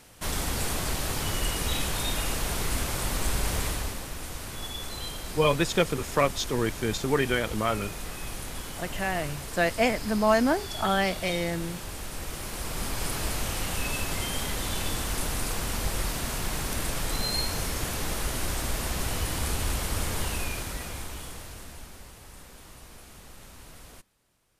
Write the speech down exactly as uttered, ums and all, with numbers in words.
Well, let's go for the front story first. So what are you doing at the moment? Okay, so at the moment I am